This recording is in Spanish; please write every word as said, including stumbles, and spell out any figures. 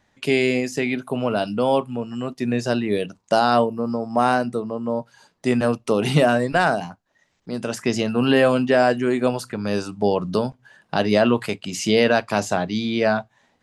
que seguir como la norma, uno no tiene esa libertad, uno no manda, uno no tiene autoridad de nada. Mientras que siendo un león ya yo digamos que me desbordo, haría lo que quisiera, cazaría,